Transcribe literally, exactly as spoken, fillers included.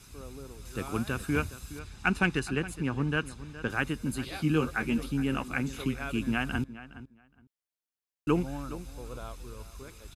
Der Grund dafür? Anfang des letzten Jahrhunderts bereiteten sich Chile und Argentinien auf einen Krieg gegeneinander.